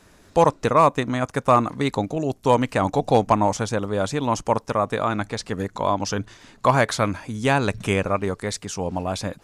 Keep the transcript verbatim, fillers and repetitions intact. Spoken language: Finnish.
Sporttiraati, me jatketaan viikon kuluttua, mikä on kokoonpano, se selviää silloin. Sporttiraati aina keskiviikkoaamuisin kahdeksan jälkeen Radio Keski-Suomalaisen